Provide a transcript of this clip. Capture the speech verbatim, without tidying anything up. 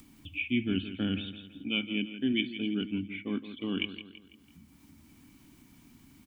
Cheever's first, though he had previously written short stories.